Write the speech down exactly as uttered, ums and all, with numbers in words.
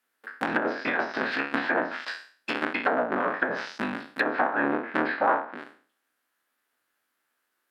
Das erste Filmfest im Nordwesten der Vereinigten Staaten.